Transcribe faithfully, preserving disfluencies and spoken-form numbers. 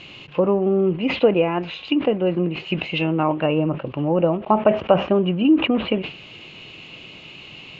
Foram vistoriados trinta e dois municípios de Regional Gaiama Campo Mourão, com a participação de vinte e um serviços